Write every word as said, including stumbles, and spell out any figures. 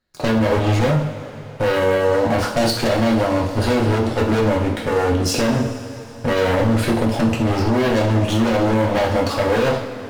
Problème religieux. Euh, en France, clairement, il y a un vrai, vrai problème avec euh, l'islam. Euh, on nous fait comprendre tous les jours, on nous dit, ah oui, on marche en travers.